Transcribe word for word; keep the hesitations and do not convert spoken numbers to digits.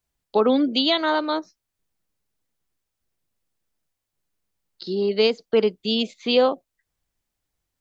¿Por un día nada más? ¡Qué desperdicio!